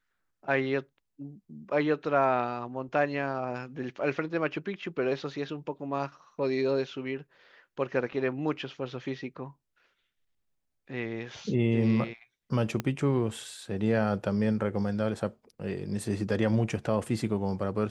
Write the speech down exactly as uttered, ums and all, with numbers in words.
Hay, ot- hay otra montaña del- al frente de Machu Picchu, pero eso sí es un poco más jodido de subir porque requiere mucho esfuerzo físico. Y Ma- Este, Machu Picchu sería también recomendable, o sea, eh, necesitaría mucho estado físico como para poder